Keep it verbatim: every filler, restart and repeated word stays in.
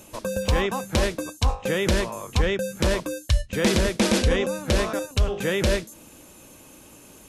JPEG, JPEG, JPEG, JPEG, JPEG, JPEG.